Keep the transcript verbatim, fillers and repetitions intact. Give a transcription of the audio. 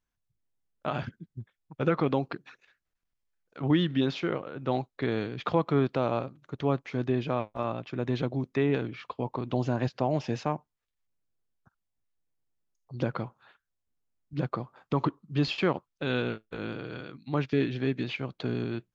Ah, ah, d'accord, donc oui, bien sûr. Donc, euh, je crois que t'as, que toi, tu as déjà, tu l'as déjà goûté. euh, Je crois que dans un restaurant, c'est ça? D'accord, d'accord. Donc, bien sûr, euh, euh, moi, je vais, je vais bien sûr te,